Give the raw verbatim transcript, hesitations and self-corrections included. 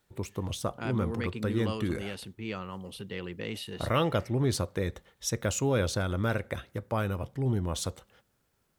tutustumassa lumenpudottajien työhön. Rankat lumisateet sekä suojasäällä märkä ja painavat lumimassat